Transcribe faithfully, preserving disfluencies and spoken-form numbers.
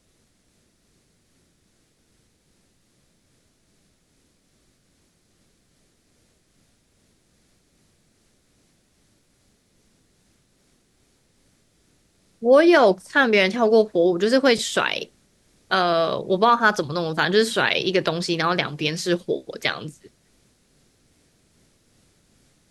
我有看别人跳过火舞，就是会甩，呃，我不知道他怎么弄，反正就是甩一个东西，然后两边是火这样子。